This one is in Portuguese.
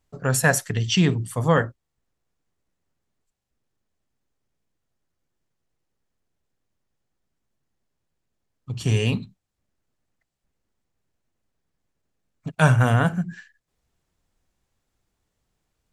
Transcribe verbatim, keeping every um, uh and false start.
Processo criativo, por favor? Ok. Aham.